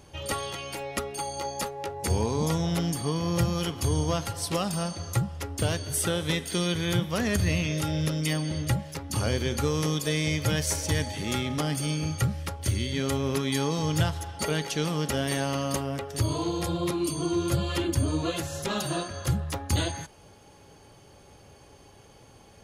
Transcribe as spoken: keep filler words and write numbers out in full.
ओम भूर्भुवः स्वः तत्सवितुर्वरेण्यं भर्गो देवस्य धीमहि धियो यो नः प्रचोदयात्। ओम भूर्भुवः स्वः